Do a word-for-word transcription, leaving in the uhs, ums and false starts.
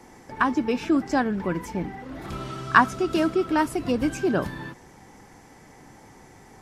আজ বেশি উচ্চারণ করেছেন। আজকে কেউ কি ক্লাসে কেঁদেছিল?